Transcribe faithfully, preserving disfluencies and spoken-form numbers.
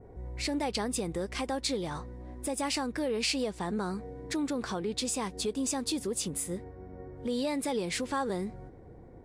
声带长茧得开刀治疗，再加上个人事业繁忙，重重考虑之下，决定向剧组请辞。李艳在脸书发文。